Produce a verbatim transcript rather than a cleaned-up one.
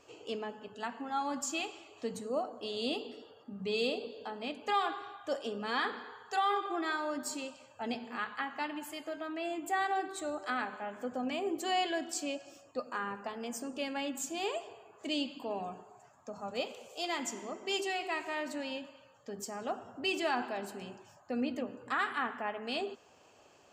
એમાં કેટલા ખૂણાઓ છે? તો જુઓ એક, બે અને ત્રણ. તો એમાં ત્રણ ખૂણાઓ છે. અને આ આકાર વિશે તો તમે જાણો જ છો, આ આકાર તો તમે જોયેલો જ છે. તો આ આકારને શું કહેવાય છે? ત્રિકોણ. તો હવે એના જેવો બીજો એક આકાર જોઈએ. તો ચાલો બીજો આકાર જોઈએ. તો મિત્રો આ આકાર મેં